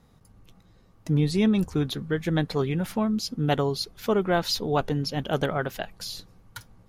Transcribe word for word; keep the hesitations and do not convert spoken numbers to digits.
The museum includes regimental uniforms, medals, photographs, weapons and other artifacts.